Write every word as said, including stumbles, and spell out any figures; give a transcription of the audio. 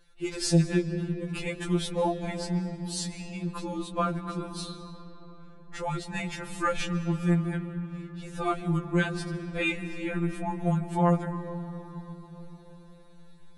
He descended and came to a small basin, sea enclosed by the cliffs. Troy's nature freshened within him. He thought he would rest and bathe here before going farther.